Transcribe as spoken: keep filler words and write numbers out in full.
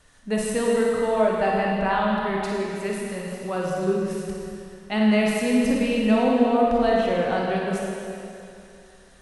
The silver cord that had bound her to existence was loosed, and there seemed to be no more pleasure under the sun.